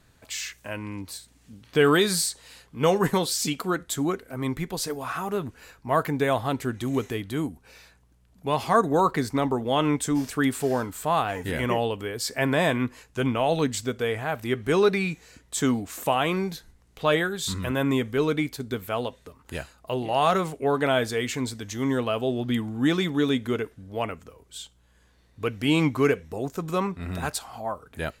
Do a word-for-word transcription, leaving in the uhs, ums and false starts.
And there is no real secret to it. I mean, people say, well, how do Mark and Dale Hunter do what they do? Well, hard work is number one, two, three, four, and five yeah. in all of this. And then the knowledge that they have, the ability to find players mm-hmm. and then the ability to develop them. Yeah. A lot of organizations at the junior level will be really, really good at one of those. But being good at both of them, mm-hmm. that's hard. Yeah.